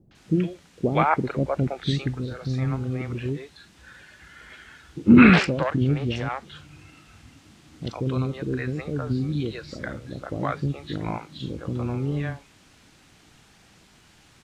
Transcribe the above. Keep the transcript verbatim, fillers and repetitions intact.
do quatro, quatro ponto cinco, zero a cem, eu não me lembro direito. Torque imediato. Autonomia trezentas milhas, cara, dá quase quinhentos quilômetros de autonomia.